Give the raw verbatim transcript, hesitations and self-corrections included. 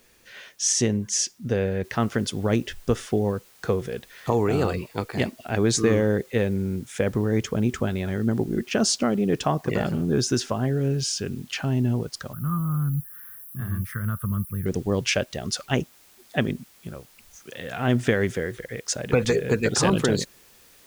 since the conference right before COVID. Oh, really? Um, okay. Yeah, I was there mm. in February twenty twenty, and I remember we were just starting to talk about, yeah. oh, there's this virus in China, what's going on? And sure enough, a month later, the world shut down. So I, I mean, you know, I'm very, very, very excited. But the, to, but the conference,